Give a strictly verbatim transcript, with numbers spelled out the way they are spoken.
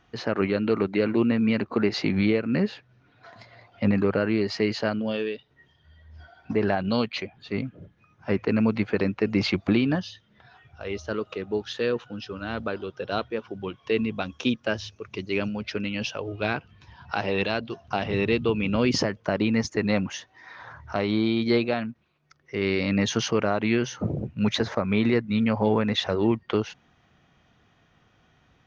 desarrollando los días lunes, miércoles y viernes en el horario de seis a nueve de la noche, ¿sí? Ahí tenemos diferentes disciplinas. Ahí está lo que es boxeo, funcional, bailoterapia, fútbol, tenis, banquitas, porque llegan muchos niños a jugar, ajedrez, ajedrez, dominó y saltarines tenemos. Ahí llegan eh, en esos horarios muchas familias, niños, jóvenes, adultos.